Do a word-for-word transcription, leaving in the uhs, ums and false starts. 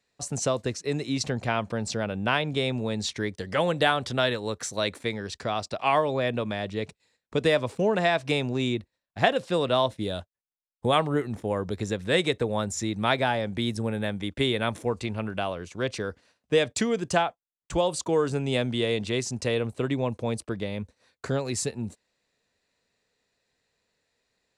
Boston Celtics in the Eastern Conference are on a nine-game win streak. They're going down tonight, it looks like, fingers crossed, to our Orlando Magic. But they have a four-and-a-half game lead ahead of Philadelphia, who I'm rooting for, because if they get the one seed, my guy Embiid's winning M V P, and I'm fourteen hundred dollars richer. They have two of the top twelve scorers in the N B A, and Jason Tatum, thirty-one points per game, currently sitting